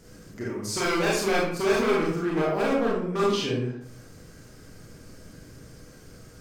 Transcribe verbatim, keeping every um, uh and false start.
Good one. So that's what, so that's what number three. Now, I want to mention